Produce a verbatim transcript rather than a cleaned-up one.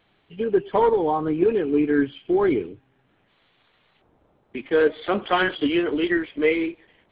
to do the total on the unit leaders for you? Because sometimes the unit leaders may